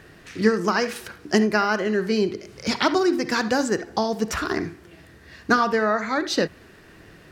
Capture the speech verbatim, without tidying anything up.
your life and God intervened. I believe that God does it all the time. Now, there are hardships.